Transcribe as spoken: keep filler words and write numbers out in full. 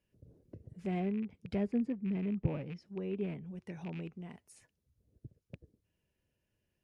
Then dozens of men and boys wade in with their homemade nets.